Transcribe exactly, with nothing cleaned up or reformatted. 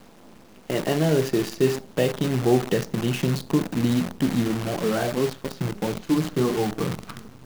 An analysis says packing both destinations could lead to even more arrivals for Singapore through spillover.